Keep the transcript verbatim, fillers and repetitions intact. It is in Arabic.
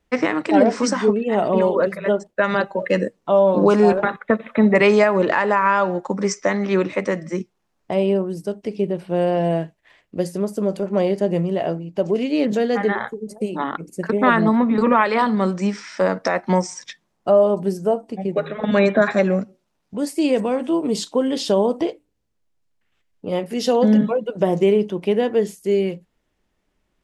في اماكن تعرفي للفسح تزوريها، والاكل اه واكلات بالظبط. السمك وكده. اه تعرفي. والمكتبة اسكندرية والقلعة وكوبري ستانلي والحتت دي. ايوه بالظبط كده. ف بس مرسى مطروح ميتها جميلة قوي. طب قولي لي البلد اللي انا انت نفسك اسمع تسافريها اسمع ان هم بره. بيقولوا عليها المالديف بتاعت مصر، اه بالظبط من كده. كتر ما ميتها حلوة. بصي هي برضو مش كل الشواطئ، يعني في شواطئ امم برضو اتبهدلت وكده، بس